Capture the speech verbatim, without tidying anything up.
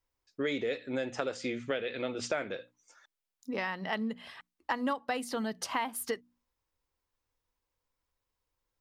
read it and then tell us you've read it and understand it. Yeah, and and, and not based on a test.